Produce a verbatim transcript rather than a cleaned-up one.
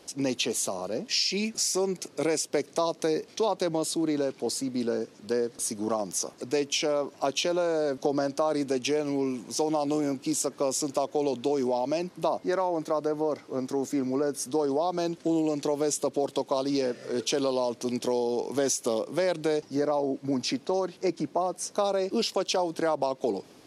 necesare și sunt respectate toate măsurile posibile de siguranță. Deci, acele comentarii de genul zona nu e închisă că sunt acolo doi oameni, da, erau într-adevăr într-un filmuleț doi oameni, unul într-o vestă portocalie, celălalt într-o vestă verde, erau muncitori echipați care își făceau treaba acolo.